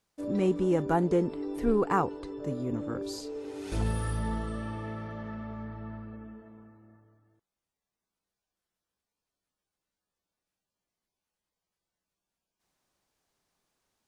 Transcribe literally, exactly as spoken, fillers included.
may be abundant throughout the universe.